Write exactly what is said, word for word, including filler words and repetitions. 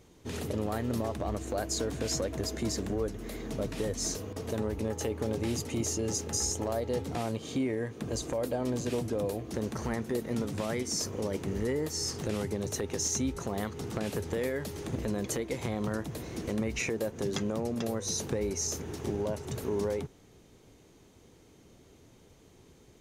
and line them up on a flat surface like this piece of wood, like this. Then we're going to take one of these pieces, slide it on here as far down as it'll go, then clamp it in the vise like this. Then we're going to take a C-clamp, clamp it there, and then take a hammer and make sure that there's no more space left right